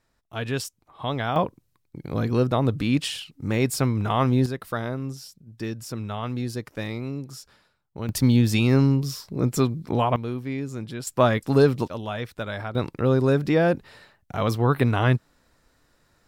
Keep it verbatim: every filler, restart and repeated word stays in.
I just hung out, like lived on the beach, made some non-music friends, did some non-music things, went to museums, went to a lot of movies, and just like lived a life that I hadn't really lived yet. I was working nine